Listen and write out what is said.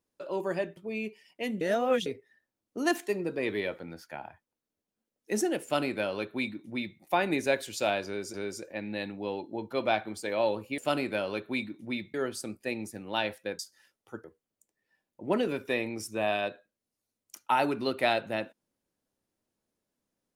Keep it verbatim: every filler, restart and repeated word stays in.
overhead we enjoy lifting the baby up in the sky. Isn't it funny though? Like we we find these exercises and then we'll we'll go back and say, oh, here funny though. Like we we hear some things in life that's per- one of the things that I would look at that